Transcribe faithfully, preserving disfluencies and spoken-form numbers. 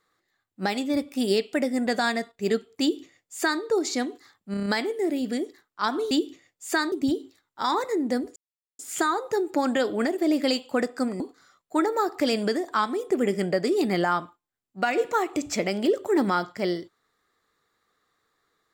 மனிதருக்கு ஏற்படுகின்றதான திருப்தி, சந்தோஷம், மனநிறைவு, அமைதி, சந்தி, ஆனந்தம், சாந்தம் போன்ற உணர்வலைகளை கொடுக்கும் குணமாக்கல் என்பது அமைந்து விடுகின்றது எனலாம். வழிபாட்டுச் சடங்கில் குணமாக்கல்.